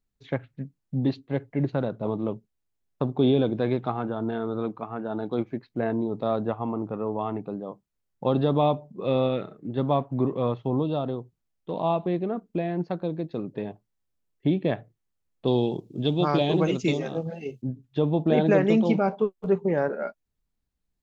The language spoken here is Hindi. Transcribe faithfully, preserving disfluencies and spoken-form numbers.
डिस्ट्रैक्टेड डिस्ट्रैक्टेड सा रहता है, मतलब सबको ये लगता है कि कहाँ जाना है, मतलब कहाँ जाना है, कोई फिक्स प्लान नहीं होता, जहाँ मन कर रहे हो वहां निकल जाओ। और जब आप अ, जब आप सोलो जा रहे हो तो आप एक ना प्लान सा करके चलते हैं, ठीक है। तो जब वो हाँ तो प्लान वही करते हो चीज है ना ना, भाई। जब वो नहीं, प्लान करते हो प्लानिंग की तो बात तो देखो यार,